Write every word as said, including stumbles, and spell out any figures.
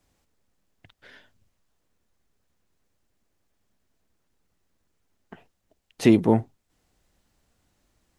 Sí, pues.